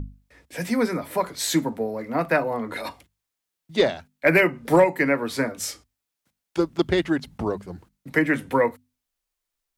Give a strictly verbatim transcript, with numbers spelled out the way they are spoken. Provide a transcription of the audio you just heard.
Said he was in the fucking Super Bowl like not that long ago. Yeah. And they're broken ever since. The the Patriots broke them. The Patriots broke.